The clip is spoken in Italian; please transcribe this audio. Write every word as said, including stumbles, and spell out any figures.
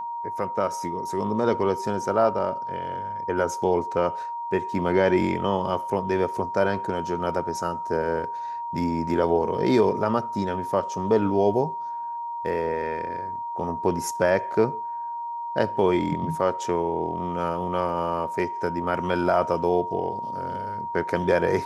È fantastico. Secondo me la colazione salata è, è la svolta per chi magari no, affron- deve affrontare anche una giornata pesante di, di lavoro. E io la mattina mi faccio un bell'uovo eh, con un po' di speck e poi mi faccio una, una fetta di marmellata dopo eh, per cambiare